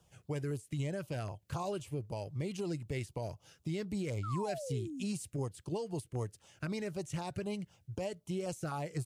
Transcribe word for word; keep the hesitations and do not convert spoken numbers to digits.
Whether it's the N F L, college football, Major League Baseball, the N B A, U F C, esports, global sports. I mean, if it's happening, BetDSI is